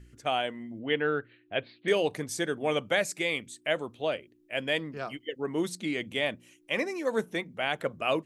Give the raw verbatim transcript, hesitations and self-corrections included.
time winner. That's still considered one of the best games ever played. And then yeah. you get Rimouski again. Anything you ever think back about